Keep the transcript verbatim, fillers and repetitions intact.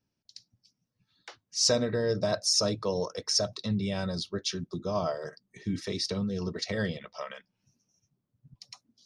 senator that cycle except Indiana's Richard Lugar, who faced only a Libertarian opponent.